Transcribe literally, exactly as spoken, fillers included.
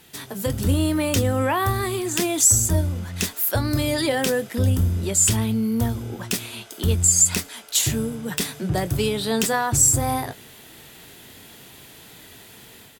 The gleam in your eyes is so familiar, a gleam, yes I know it's true that visions are set.